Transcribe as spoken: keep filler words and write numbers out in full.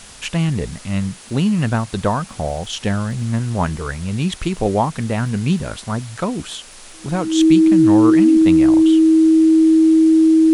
standing and leaning about the dark hall, staring and wondering, and these people walking down to meet us like ghosts, without speaking or anything else.